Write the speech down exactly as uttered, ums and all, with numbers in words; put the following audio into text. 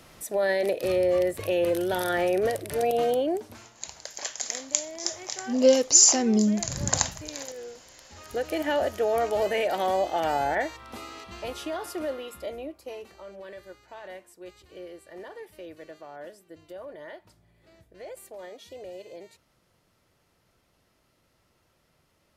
This one is a lime green. And then I got Lips, I mean. Look at how adorable they all are. And she also released a new take on one of her products, which is another favorite of ours, the donut. This one she made into